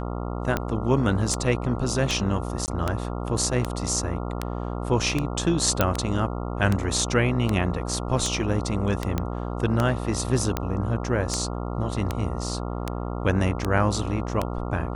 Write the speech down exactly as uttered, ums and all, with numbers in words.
that the woman has taken possession of this knife for safety's sake, for she too starting up and restraining and expostulating with him, the knife is visible in her dress, not in his, when they drowsily drop back